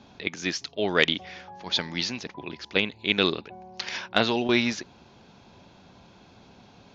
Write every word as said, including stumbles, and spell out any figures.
exist already for some reasons that we'll explain in a little bit. As always,